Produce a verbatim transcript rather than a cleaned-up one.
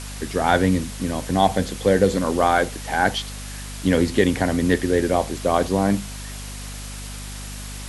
they're driving, and you know, if an offensive player doesn't arrive detached, you know, he's getting kind of manipulated off his dodge line.